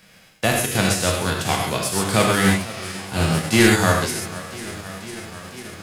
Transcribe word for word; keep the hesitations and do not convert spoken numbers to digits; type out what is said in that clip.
That's the kind of stuff we're going to talk about. So we're covering, I don't know, deer harvest,